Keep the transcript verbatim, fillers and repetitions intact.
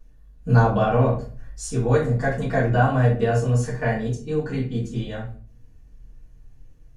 Наоборот, сегодня как никогда мы обязаны сохранить и укрепить ее.